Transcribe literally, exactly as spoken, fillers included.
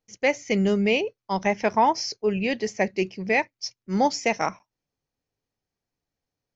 L'espèce est nommée en référence au lieu de sa découverte, Montserrat.